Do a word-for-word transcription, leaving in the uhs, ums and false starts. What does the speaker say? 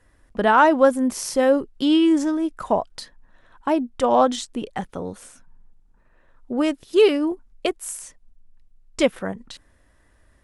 But I wasn't so easily caught. I dodged the Ethels. With you, it's different.